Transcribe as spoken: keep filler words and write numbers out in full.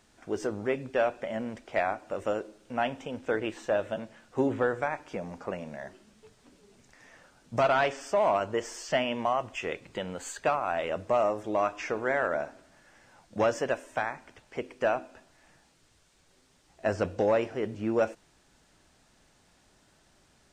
was a rigged-up end cap of a nineteen thirty-seven Hoover vacuum cleaner. But I saw this same object in the sky above La Chorrera. Was it a fact picked up as a boyhood U F O?